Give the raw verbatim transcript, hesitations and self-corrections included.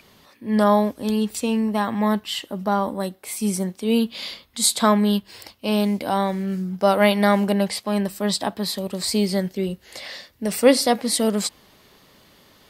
know anything that much about like season three, just tell me. And um but right now I'm gonna explain the first episode of season three. The first episode of